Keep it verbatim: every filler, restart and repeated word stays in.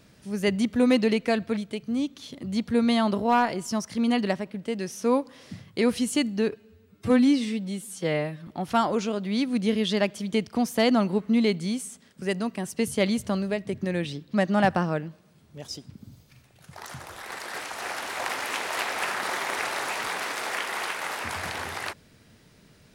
Vous êtes diplômé de l'école polytechnique, diplômé en droit et sciences criminelles de la faculté de Sceaux et officier de police judiciaire. Enfin, aujourd'hui, vous dirigez l'activité de conseil dans le groupe Nuledis. Vous êtes donc un spécialiste en nouvelles technologies. Maintenant, la parole. Merci.